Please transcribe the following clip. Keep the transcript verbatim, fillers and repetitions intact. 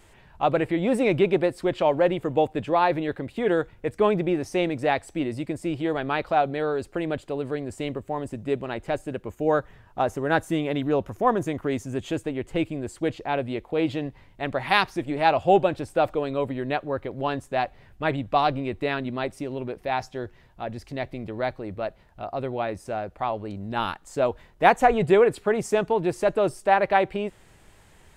Uh, but if you're using a gigabit switch already for both the drive and your computer, it's going to be the same exact speed. As you can see here, my MyCloud Mirror is pretty much delivering the same performance it did when I tested it before. Uh, so we're not seeing any real performance increases. It's just that you're taking the switch out of the equation. And perhaps if you had a whole bunch of stuff going over your network at once that might be bogging it down, you might see a little bit faster uh, just connecting directly, but uh, otherwise uh, probably not. So that's how you do it. It's pretty simple. Just set those static I Ps.